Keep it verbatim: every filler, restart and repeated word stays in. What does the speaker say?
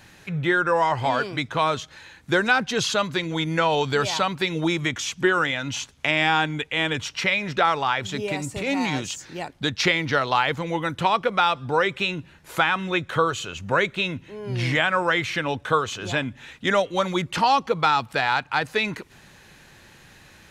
Dear to our heart mm. because they're not just something we know, they're yeah. something we've experienced, and and it's changed our lives. It yes, continues it yep. to change our life, and we're going to talk about breaking family curses, breaking mm. generational curses. Yep. And, you know, when we talk about that, I think